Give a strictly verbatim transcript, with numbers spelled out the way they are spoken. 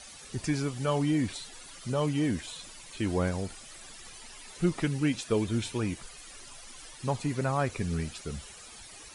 "It is of no use, no use," she wailed. "Who can reach those who sleep? Not even I can reach them."